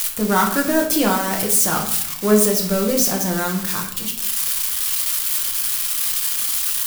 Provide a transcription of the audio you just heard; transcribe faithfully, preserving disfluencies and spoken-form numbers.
The Rockerbilt tiara itself was as bogus as our own copy.